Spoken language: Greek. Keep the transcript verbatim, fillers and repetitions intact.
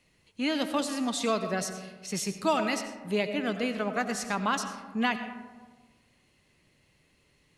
Είδε το φως της δημοσιότητας. Στις εικόνες διακρίνονται οι τρομοκράτες της Χαμάς να